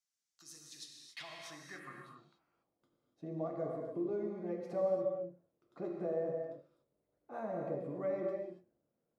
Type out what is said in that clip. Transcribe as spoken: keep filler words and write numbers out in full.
Because they just can't see the difference. So you might go for blue next time, click there, and go for red,